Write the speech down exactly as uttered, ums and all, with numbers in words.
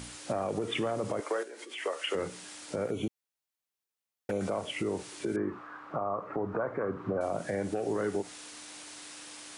Uh, we're surrounded by great infrastructure uh, as an industrial city uh, for decades now, and what we're able to